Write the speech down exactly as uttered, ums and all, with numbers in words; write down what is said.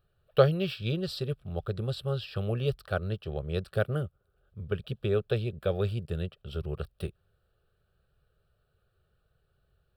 تۄہہِ نِش ییہِ نہٕ صرف مقدمس منٛز شمولیت کرنٕچ وۄمید کرنہٕ بلکہ پیٚیَو تۄہہِ گوٲہی دِنٕچ ضروٗرت تہِ۔